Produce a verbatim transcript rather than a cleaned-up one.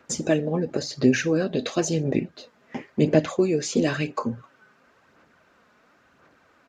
Principalement le poste de joueur de troisième but, mais patrouille aussi l'arrêt-court.